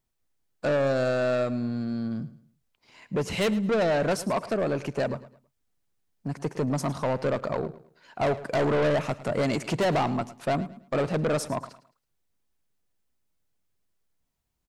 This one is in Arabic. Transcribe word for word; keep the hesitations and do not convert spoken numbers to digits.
أم... بتحب الرسم اكتر ولا الكتابة؟ انك تكتب مثلا خواطرك او او او رواية حتى، يعني الكتابة عامة، فاهم؟ ولا بتحب الرسم اكتر؟